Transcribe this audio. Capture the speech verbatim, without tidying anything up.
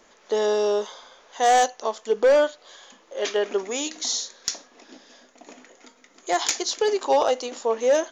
the head of the bird, and then the wings. Yeah, it's pretty cool, I think, for here.